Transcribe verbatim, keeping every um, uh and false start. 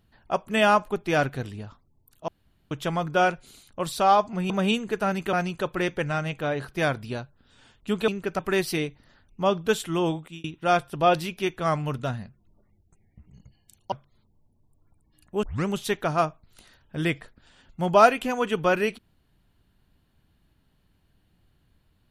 اپنے آپ کو تیار کر لیا اور چمکدار اور صاف مہین کتانی کپڑے پہنانے کا اختیار دیا، کیونکہ ان کپڑے سے مقدس لوگوں کی راست بازی کے کام مردہ ہیں۔ اس نے مجھ سے کہا، لکھ، مبارک ہیں وہ جو برے کی